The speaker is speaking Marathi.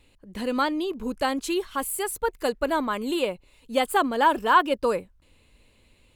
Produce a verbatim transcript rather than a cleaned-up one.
धर्मांनी भुतांची हास्यास्पद कल्पना मांडलीये याचा मला राग येतोय.